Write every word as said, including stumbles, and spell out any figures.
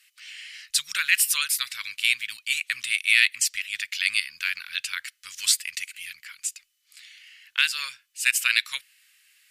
Zu guter Letzt soll es noch darum gehen, wie du E M D R-inspirierte Klänge in deinen Alltag bewusst integrieren kannst. Also setz deine Kopf...